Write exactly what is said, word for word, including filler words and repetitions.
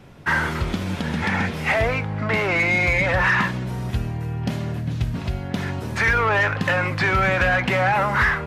Hate me. Do it and do it again.